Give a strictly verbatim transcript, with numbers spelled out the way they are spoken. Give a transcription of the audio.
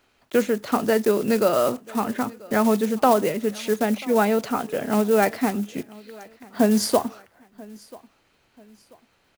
就是躺在就那个床上，然后就是到点去吃饭，吃完又躺着，然后就来看剧，很爽，很爽，很爽。